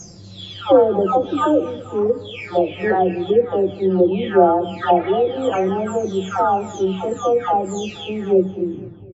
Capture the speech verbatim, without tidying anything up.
For the typical issues that are related to the media that really are never discussed in social studies previously.